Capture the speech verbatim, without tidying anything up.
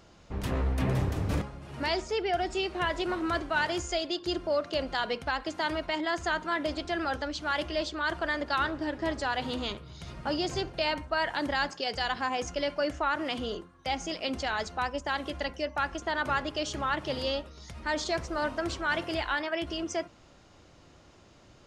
MLC bureau chief हाजी मोहम्मद वारिस सईदी की report के मुताबिक पाकिस्तान में पहला सातवां डिजिटल मरदमशुमारी के लिए शुमार कुनंदगान घर घर जा रहे हैं और ये सिर्फ टैब पर अंदराज किया जा रहा है। इसके लिए कोई फॉर्म नहीं। तहसील इंचार्ज पाकिस्तान की तरक्की और पाकिस्तान आबादी के शुमार के लिए हर शख्स मरदमशुमारी के लिए आने वाली टीम से